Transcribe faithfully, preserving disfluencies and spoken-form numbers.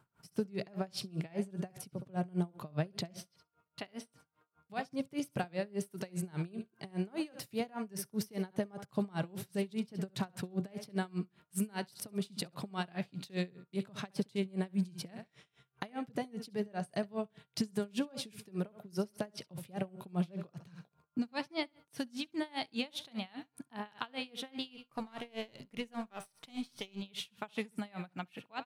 W studiu Ewa Śmigaj z redakcji popularno-naukowej. Cześć. Cześć. Właśnie w tej sprawie jest tutaj z nami. No i otwieram dyskusję na temat komarów. Zajrzyjcie do czatu, dajcie nam znać, co myślicie o komarach i czy je kochacie, czy je nienawidzicie. A ja mam pytanie do ciebie teraz, Ewo. Czy zdążyłaś już w tym roku zostać ofiarą komarzego ataku? No właśnie, co dziwne, jeszcze nie, ale jeżeli komary gryzą was częściej niż waszych znajomych na przykład,